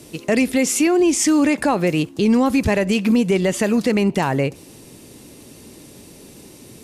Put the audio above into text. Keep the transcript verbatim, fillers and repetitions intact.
Riflessioni su Recovery, i nuovi paradigmi della salute mentale.